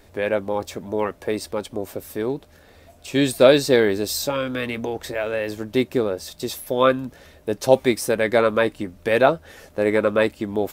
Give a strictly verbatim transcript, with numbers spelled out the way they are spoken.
better, much more at peace, much more fulfilled. Choose those areas. There's so many books out there. It's ridiculous. Just find the topics that are going to make you better, that are going to make you more